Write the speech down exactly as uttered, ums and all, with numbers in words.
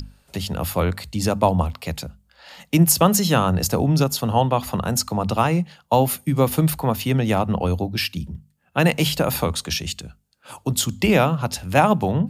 Erfolg dieser Baumarktkette. In zwanzig Jahren ist der Umsatz von Hornbach von eins Komma drei auf über fünf Komma vier Milliarden Euro gestiegen. Eine echte Erfolgsgeschichte. Und zu der hat Werbung